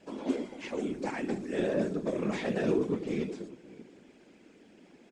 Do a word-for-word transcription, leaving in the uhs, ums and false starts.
حول تاع البلاد برحنا وبكيت